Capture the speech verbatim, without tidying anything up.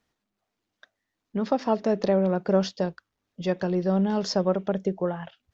No fa falta treure la crosta, ja que li dóna el sabor particular.